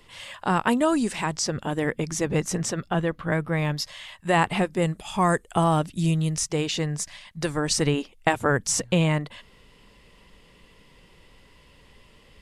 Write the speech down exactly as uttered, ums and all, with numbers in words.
Uh, I know you've had some other exhibits and some other programs that have been part of Union Station's diversity efforts, and